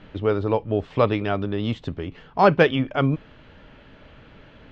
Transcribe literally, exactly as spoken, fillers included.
where there's a lot more flooding now than there used to be. I bet you um,